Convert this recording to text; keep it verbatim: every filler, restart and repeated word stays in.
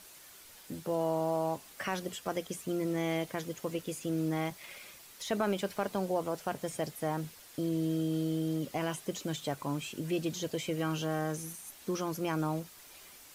bo każdy przypadek jest inny, każdy człowiek jest inny. Trzeba mieć otwartą głowę, otwarte serce i elastyczność jakąś i wiedzieć, że to się wiąże z dużą zmianą